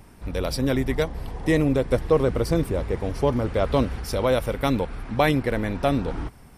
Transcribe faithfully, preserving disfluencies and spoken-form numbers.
de la señalítica, tiene un detector de presencia que conforme el peatón se vaya acercando va incrementando